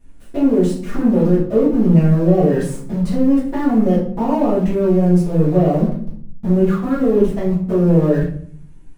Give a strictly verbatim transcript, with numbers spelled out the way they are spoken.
Fingers trembled at opening our letters until we found that all our dear ones were well, and we heartily thanked the Lord.